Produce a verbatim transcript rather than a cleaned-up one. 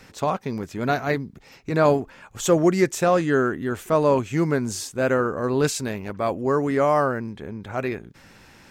talking with you. And I, I you know, so what do you tell your, your fellow humans that are, are listening about where we are and, and how do you...